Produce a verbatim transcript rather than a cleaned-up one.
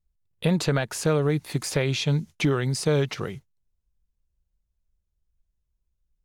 intermaxillary fixation during surgery.